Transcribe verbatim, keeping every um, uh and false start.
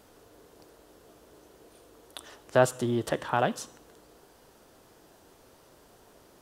That's the tech highlights.